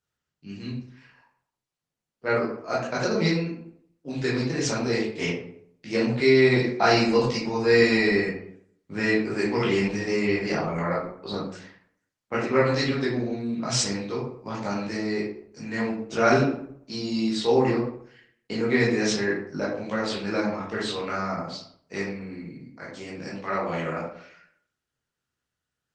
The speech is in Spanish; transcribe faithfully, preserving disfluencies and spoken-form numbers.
Ujú. Claro, ac- acá también un tema interesante es que, digamos que hay dos tipos de, de, de corrientes de, de habla, ¿verdad? O sea, particularmente yo tengo un acento bastante neutral y sobrio en lo que vendría a ser la comparación de las demás personas en, aquí en, en Paraguay, ¿verdad?